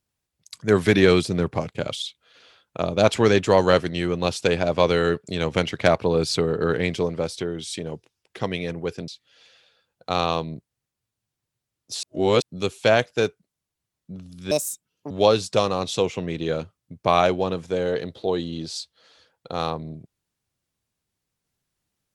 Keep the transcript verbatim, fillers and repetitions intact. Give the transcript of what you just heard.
their videos and their podcasts. Uh, that's where they draw revenue, unless they have other, you know, venture capitalists or, or angel investors, you know, coming in with. Um, was the fact that this was done on social media by one of their employees, um,